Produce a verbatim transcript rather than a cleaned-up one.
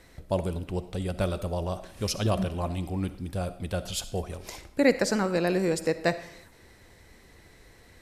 palveluntuottajia tällä tavalla, jos ajatellaan niin kuin nyt, mitä, mitä tässä pohjalla on. Piritta, sano vielä lyhyesti, että